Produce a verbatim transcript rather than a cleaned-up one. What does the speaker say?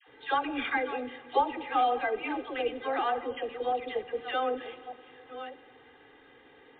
Johnny Harding, Walter Charles, our beautiful ladies, Laura Osgood, Jessica Walter, Jessica Stone,